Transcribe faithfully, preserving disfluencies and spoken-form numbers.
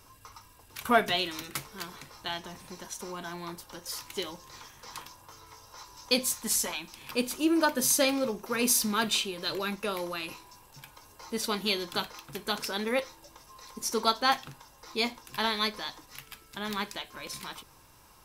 verbatim. Uh, I don't think that's the word I want, but still. It's the same. It's even got the same little grey smudge here that won't go away. This one here, the duck, the duck's under it. It's still got that. Yeah, I don't like that. I don't like that grey smudge.